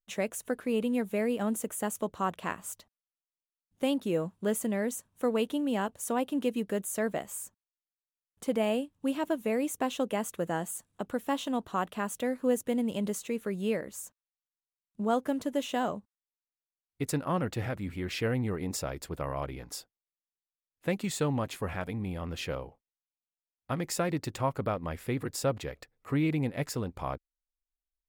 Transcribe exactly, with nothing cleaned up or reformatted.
tricks for creating your very own successful podcast. Thank you, listeners, for waking me up so I can give you good service. Today, we have a very special guest with us, a professional podcaster who has been in the industry for years. Welcome to the show. It's an honor to have you here sharing your insights with our audience. Thank you so much for having me on the show. I'm excited to talk about my favorite subject, creating an excellent pod.